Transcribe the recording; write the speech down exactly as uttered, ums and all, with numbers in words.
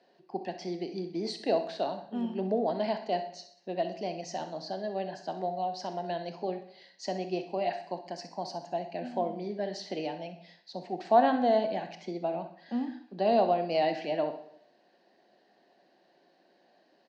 kooperativ i Visby också. Mm. Blå Måne hette ett för väldigt länge sedan. Och sen var det nästan många av samma människor. Sen i G K F, Gotländska konsthantverkare och formgivares förening. Som fortfarande är aktiva då. Mm. Och där har jag varit med i flera år.